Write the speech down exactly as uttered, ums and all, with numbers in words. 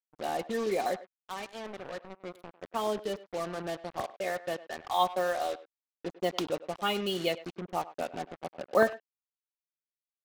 uh, here we are. I am an organizational psychologist, former mental health therapist, and author of this nifty book behind me, Yes, You Can Talk About Mental Health at Work.